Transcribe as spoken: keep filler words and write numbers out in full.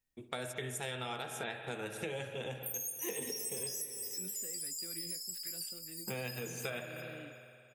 Parece que ele saiu na hora certa, né? Eu não sei, velho. Teoria da conspiração dele, inclusive, É, sério.